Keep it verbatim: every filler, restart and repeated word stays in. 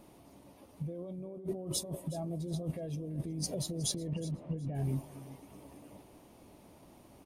There were no reports of damages or casualties associated with Danny.